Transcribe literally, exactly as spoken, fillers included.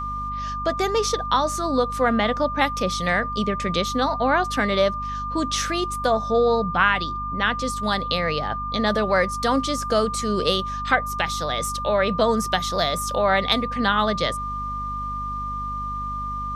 But then they should also look for a medical practitioner, either traditional or alternative, who treats the whole body, not just one area. In other words, don't just go to a heart specialist or a bone specialist or an endocrinologist.